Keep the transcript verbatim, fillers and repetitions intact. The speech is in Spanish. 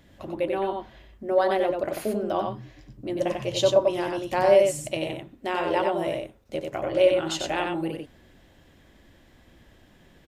como que no, no van a lo profundo, mientras que yo con mis amistades, eh, nada, hablamos de, de problemas, lloramos, gritamos.